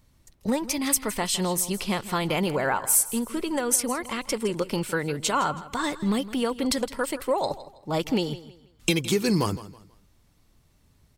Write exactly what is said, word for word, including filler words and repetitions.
LinkedIn has professionals you can't find anywhere else, including those who aren't actively looking for a new job, but might be open to the perfect role, like me. In a given month,